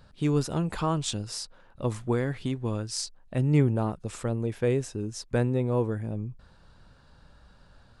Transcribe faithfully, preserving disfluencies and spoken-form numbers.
He was unconscious of where he was and knew not the friendly faces bending over him.